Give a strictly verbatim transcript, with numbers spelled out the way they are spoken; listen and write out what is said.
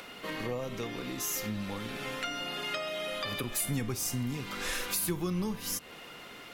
радовались мы. Вдруг с неба снег все выносит,